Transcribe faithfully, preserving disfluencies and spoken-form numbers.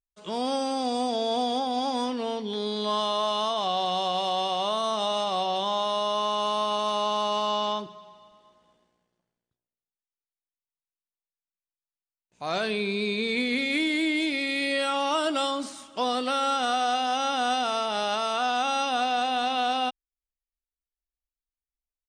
الله حي على الصلاة